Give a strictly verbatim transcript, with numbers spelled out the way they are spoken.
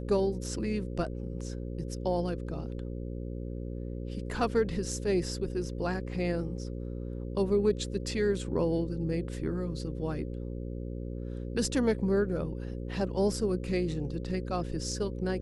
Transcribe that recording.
gold sleeve buttons. It's all I've got. He covered his face with his black hands, over which the tears rolled and made furrows of white. Mister McMurdo had also occasion to take off his silk night